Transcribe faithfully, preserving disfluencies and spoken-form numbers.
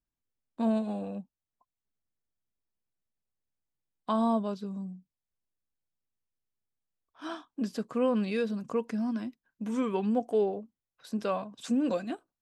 어어. 아 맞아. 근데 진짜 그런 이유에서는 그렇긴 하네. 물 못 먹고 진짜 죽는 거 아니야?